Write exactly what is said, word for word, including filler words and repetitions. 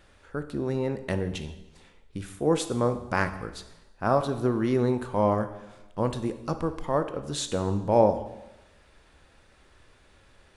Herculean energy. He forced the monk backwards, out of the reeling car, onto the upper part of the stone ball.